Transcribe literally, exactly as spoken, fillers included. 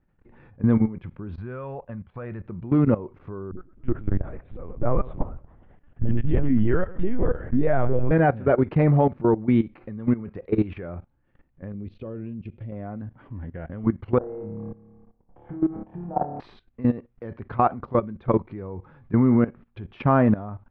And then we went to Brazil and played at the Blue Note for two or three nights. So that was fun. And did you have a Europe tour? Yeah. Well, then after that, we came home for a week, and then we went to Asia, and we started in Japan. Oh my God! And we played two, two nights in, at the Cotton Club in Tokyo. Then we went to China